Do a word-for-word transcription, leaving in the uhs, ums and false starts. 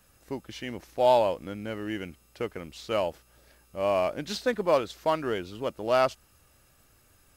Fukushima fallout and then never even took it himself. Uh, and just think about his fundraisers. What, the last